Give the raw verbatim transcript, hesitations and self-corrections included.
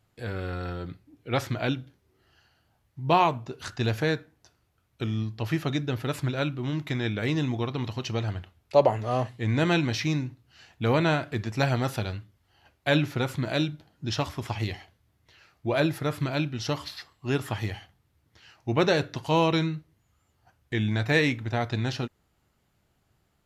رسم قلب. بعض اختلافات الطفيفه جدا في رسم القلب ممكن العين المجرده ما تاخدش بالها منها طبعا. اه انما الماشين لو انا اديت لها مثلا ألف رسم قلب لشخص صحيح وألف رسم قلب لشخص غير صحيح، وبدأت تقارن النتائج بتاعه النشا